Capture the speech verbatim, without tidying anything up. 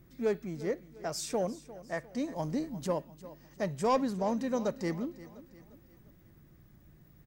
P Y P Z as shown acting on the job, and job is mounted on the table